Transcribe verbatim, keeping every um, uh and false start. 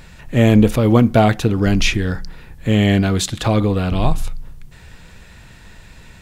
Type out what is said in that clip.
And if I went back to the wrench here and I was to toggle that off,